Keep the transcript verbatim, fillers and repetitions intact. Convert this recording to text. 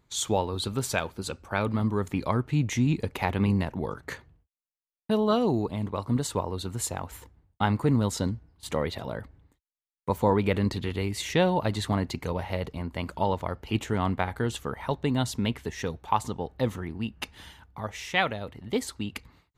Swallows of the South is a proud member of the R P G Academy Network. Hello, and welcome to Swallows of the South. I'm Quinn Wilson, storyteller. Before we get into today's show, I just wanted to go ahead and thank all of our Patreon backers for helping us make the show possible every week. Our shout-out this week